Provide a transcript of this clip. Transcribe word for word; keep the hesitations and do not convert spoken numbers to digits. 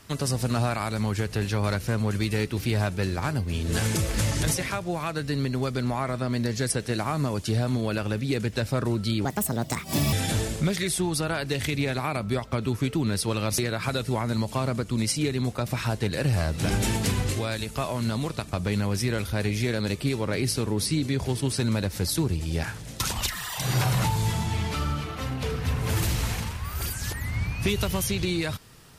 منتصف النهار على موجات الجوهر فام، والبداية فيها بالعناوين. انسحاب عدد من نواب المعارضة من الجلسة العامة واتهامهم والأغلبية بالتفرد والتسلط. مجلس وزراء داخلية العرب يعقد في تونس، والغربية يتحدث عن المقاربة التونسية لمكافحة الإرهاب. ولقاء مرتقب بين وزير الخارجية الأمريكي والرئيس الروسي بخصوص الملف السوري. في تفاصيل